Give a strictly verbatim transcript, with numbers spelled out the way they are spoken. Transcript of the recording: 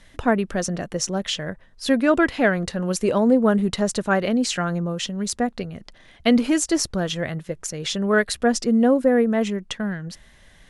Party present at this lecture, Sir Gilbert Harrington was the only one who testified any strong emotion respecting it, and his displeasure and vexation were expressed in no very measured terms.